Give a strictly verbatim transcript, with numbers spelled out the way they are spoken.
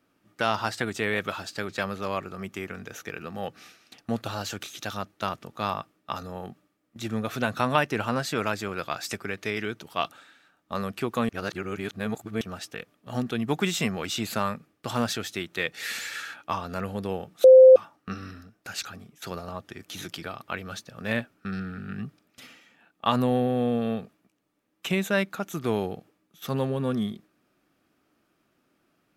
ターハッシュタグ ジェイウェーブ ハッシュタグジャムザワールド見ているんですけれども、もっと話を聞きたかったとか、あの自分が普段考えている話をラジオでしてくれているとか、あの共感いただいていろいろね僕きまして、本当に僕自身も石井さんと話をしていて、ああなるほど、うん確かにそうだなという気づきがありましたよね。うんあの経済活動そのものに